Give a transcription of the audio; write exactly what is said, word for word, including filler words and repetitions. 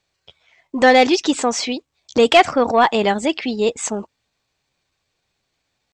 Dans la lutte qui s'ensuit, les quatre rois et leurs écuyers sont